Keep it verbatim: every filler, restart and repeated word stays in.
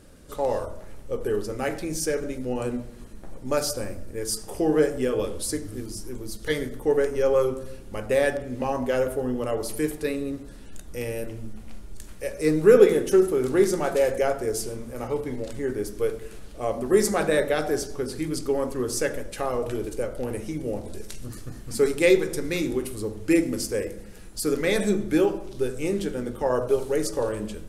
Car up there was a nineteen seventy-one Mustang. It's Corvette yellow. It was, it was painted Corvette yellow. My dad and mom got it for me when I was fifteen, and and really and truthfully, the reason my dad got this, and, and I hope he won't hear this, but um, the reason my dad got this because he was going through a second childhood at that point, and he wanted it. So he gave it to me, which was a big mistake. So the man who built the engine in the car built race car engine.